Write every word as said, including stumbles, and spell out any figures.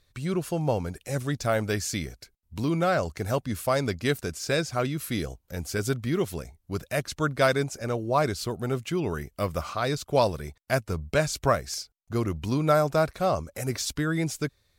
beautiful moment every time they see it. Blue Nile can help you find the gift that says how you feel and says it beautifully, with expert guidance and a wide assortment of jewelry of the highest quality at the best price. Go to Blue Nile dot com and experience the